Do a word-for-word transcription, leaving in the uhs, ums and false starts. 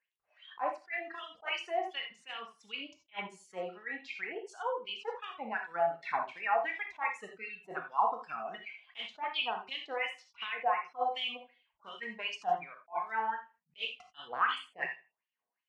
Ice cream cone places that sell sweet and savory treats. Oh, these are popping up around the country. All different types of foods in a Wobble cone. And trending on Pinterest, tie-dye clothing, clothing based on your aura, baked Alaska.